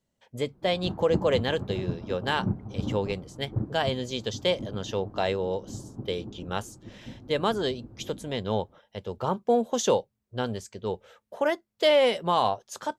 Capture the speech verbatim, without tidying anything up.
絶対にこれこれなるというような表現ですね。が エヌジー としてあの紹介をしていきます。で、まず一つ目の、えっと、元本保証なんですけど、これって、まあ、使っ